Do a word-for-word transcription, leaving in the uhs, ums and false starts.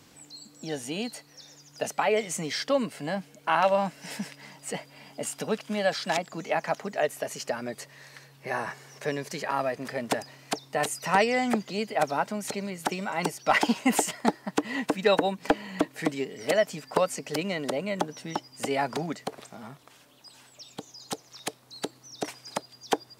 Ihr seht, das Beil ist nicht stumpf, ne? Aber es drückt mir das Schneidgut eher kaputt, als dass ich damit ja, vernünftig arbeiten könnte. Das Teilen geht erwartungsgemäß dem eines Beils wiederum für die relativ kurze Klingenlänge natürlich sehr gut. Ja.